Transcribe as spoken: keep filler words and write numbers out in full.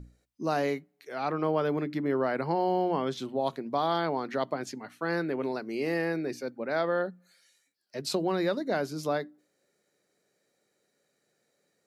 Like, I don't know why they wouldn't give me a ride home. I was just walking by. I want to drop by and see my friend. They wouldn't let me in. They said whatever. And so one of the other guys is like,